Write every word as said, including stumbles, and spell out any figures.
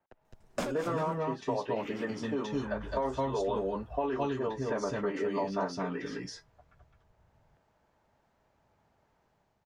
Liver Artery is entombed at Forest Lawn, Hollywood Hills Cemetery in Los Angeles.